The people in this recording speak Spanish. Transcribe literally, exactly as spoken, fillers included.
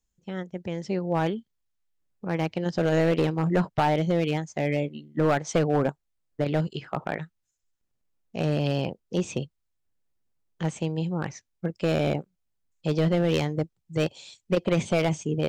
Efectivamente pienso igual, ¿verdad? Que nosotros deberíamos, los padres deberían ser el lugar seguro de los hijos, ¿verdad? Eh, y sí, así mismo es, porque ellos deberían de, de, de crecer así, de,